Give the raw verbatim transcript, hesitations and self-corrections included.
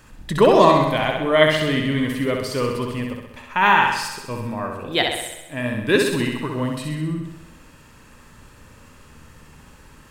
To go along with that, we're actually doing a few episodes looking at the past of Marvel. Yes. And this week, we're going to